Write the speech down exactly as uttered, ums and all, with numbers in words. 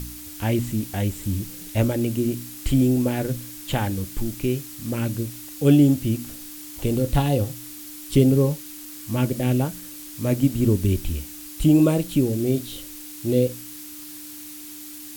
I C I C ema nigi ting' mar chano tuke mag Olympic kendo tayo chenro mag dala magibiro betie. Ting' mar chiwo mich ne